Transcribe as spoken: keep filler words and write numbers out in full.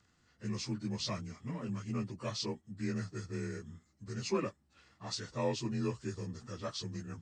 en los últimos años, ¿no? Imagino en tu caso vienes desde Venezuela hacia Estados Unidos, que es donde está Jacksonville,